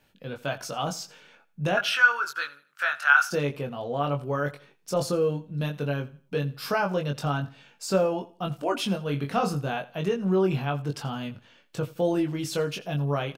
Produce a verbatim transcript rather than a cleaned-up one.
it affects us. That show has been fantastic and a lot of work. It's also meant that I've been traveling a ton. So unfortunately, because of that, I didn't really have the time to fully research and write